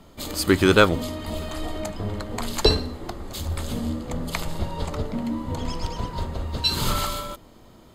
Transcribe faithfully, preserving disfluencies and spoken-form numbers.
Speak of the devil.